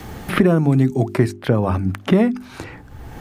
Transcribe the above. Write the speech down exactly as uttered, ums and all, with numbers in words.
필하모닉 오케스트라와 함께